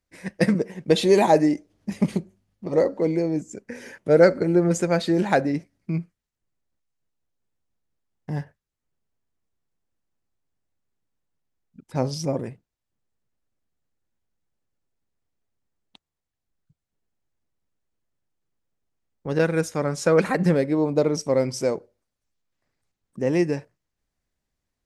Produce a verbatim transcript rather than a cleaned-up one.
بشيل الحديد. بروح كل يوم الس... بروح كل يوم الصبح اشيل الحديد. بتهزري؟ مدرس فرنساوي لحد ما يجيبوا مدرس فرنساوي؟ ده ليه ده؟